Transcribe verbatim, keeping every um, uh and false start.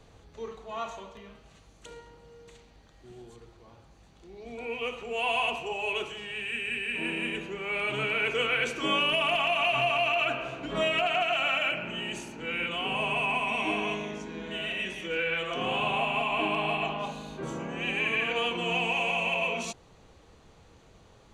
Pourquoi faut-il? Pourquoi? Pourquoi faut-il que les destins, les misérables, misérables, sur nos